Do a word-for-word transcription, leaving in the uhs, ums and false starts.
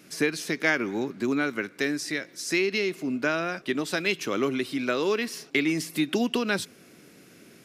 hacerse cargo de una advertencia seria y fundada que nos han hecho a los legisladores, el Instituto Nacional